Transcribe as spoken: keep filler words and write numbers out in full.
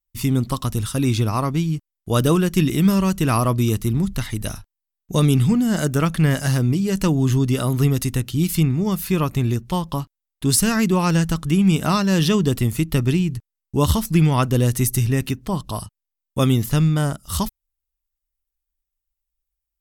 في منطقة الخليج العربي ودولة الإمارات العربية المتحدة. ومن هنا أدركنا أهمية وجود أنظمة تكييف موفرة للطاقة تساعد على تقديم أعلى جودة في التبريد وخفض معدلات استهلاك الطاقة، ومن ثم خفض